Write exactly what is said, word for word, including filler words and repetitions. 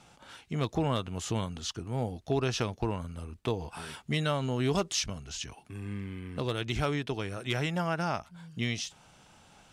今コロナでもそうなんですけども、高齢者がコロナになると、はい、みんなあの弱ってしまうんですよ。うーんだからリハビリとか や, やりながら入院し